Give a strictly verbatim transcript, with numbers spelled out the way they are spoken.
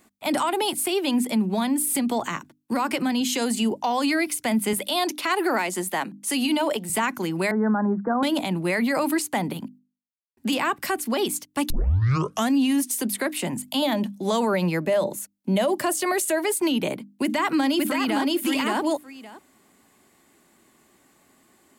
and automate savings in one simple app. Rocket Money shows you all your expenses and categorizes them, so you know exactly where your money's going and where you're overspending. The app cuts waste by keeping unused subscriptions and lowering your bills. No customer service needed. With that money With freed that up, money freed the app up, will...